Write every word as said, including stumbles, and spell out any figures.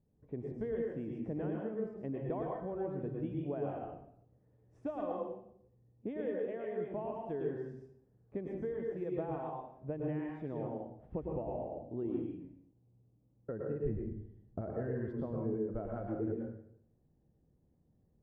conspiracies, conundrums, and the dark corners of the deep web. So, here is Arian Foster's conspiracy about the National Football League. Sorry, uh, Arian was telling me about how the